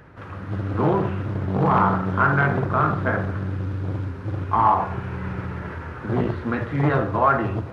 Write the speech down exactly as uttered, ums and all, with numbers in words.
Those who are under the concept of this material body